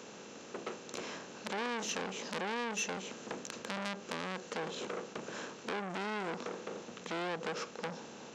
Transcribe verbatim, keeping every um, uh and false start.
Рыжий, рыжий, конопатый, убил дедушку.